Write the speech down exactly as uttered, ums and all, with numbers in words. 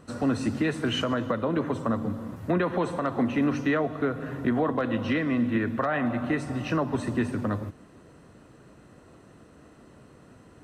spună sechestre și așa mai departe. Dar unde au fost până acum? Unde au fost până acum? Cei nu știau că e vorba de Gemini, de Prime, de chestii, de ce nu au pus sechestre până acum?